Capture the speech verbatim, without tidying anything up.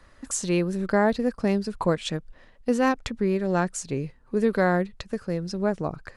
Laxity with regard to the claims of courtship is apt to breed a laxity with regard to the claims of wedlock.